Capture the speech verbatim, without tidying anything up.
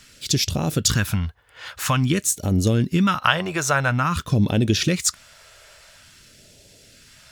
Strafe treffen. Von jetzt an sollen immer einige seiner Nachkommen eine Geschlechts